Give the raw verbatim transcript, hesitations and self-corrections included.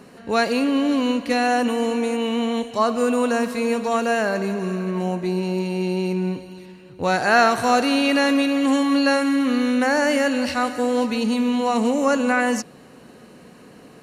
وإن كانوا من قبل لفي ضلال مبين وآخرين منهم لما يلحقوا بهم وهو العزيز